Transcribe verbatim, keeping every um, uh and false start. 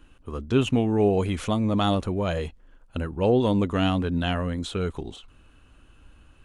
With a dismal roar he flung the mallet away, and it rolled on the ground in narrowing circles.